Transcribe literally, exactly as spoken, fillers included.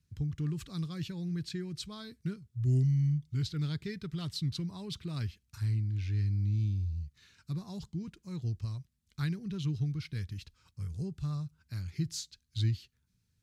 Puncto Luftanreicherung mit C O zwei, ne? Bumm, lässt eine Rakete platzen zum Ausgleich. Ein Genie. Aber auch gut Europa. Eine Untersuchung bestätigt, Europa erhitzt sich